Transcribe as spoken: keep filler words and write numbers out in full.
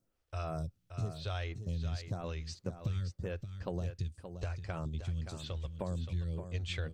uh, his site and his colleagues, the Fire Pit Collective dot com. He joins us on the Farm Bureau Insurance